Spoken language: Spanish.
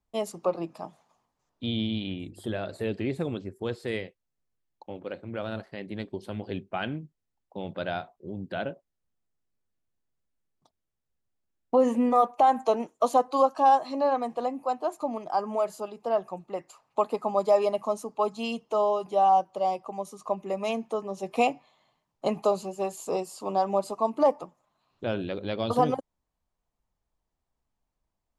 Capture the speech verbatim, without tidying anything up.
Es súper rica. Y se la, se la utiliza como si fuese, como por ejemplo acá en Argentina que usamos el pan como para untar. Pues no tanto, n- o sea, tú acá generalmente la encuentras como un almuerzo literal completo, porque como ya viene con su pollito, ya trae como sus complementos, no sé qué, entonces es, es un almuerzo completo. Claro, la, la O sea, no, consumo,